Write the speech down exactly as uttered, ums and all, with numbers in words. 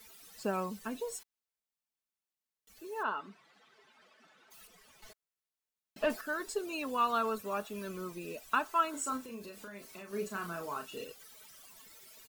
So, I just... Yeah. It occurred to me while I was watching the movie, I find something different every time I watch it.